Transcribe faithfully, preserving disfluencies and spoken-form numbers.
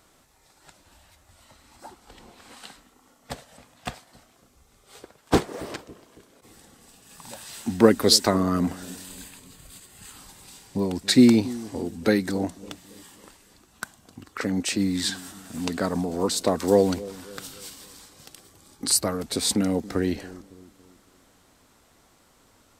Breakfast time. A little tea, a little bagel, cream cheese, and we got to start rolling. It started to snow pretty